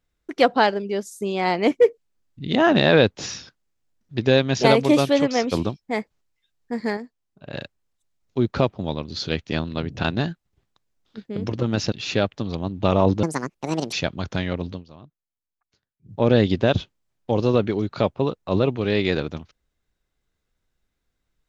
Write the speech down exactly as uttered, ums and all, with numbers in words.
yapardım diyorsun yani. Yani evet. Bir de mesela Yani buradan çok keşfedilmemiş. sıkıldım. Heh, hı hı, Ee, Uyku hapım olurdu sürekli yanımda bir tane. hı hı. Burada mesela şey yaptığım zaman, daraldığım zaman ya da ne bileyim şey yapmaktan yorulduğum zaman oraya gider. Orada da bir uyku hapı alır buraya gelirdim.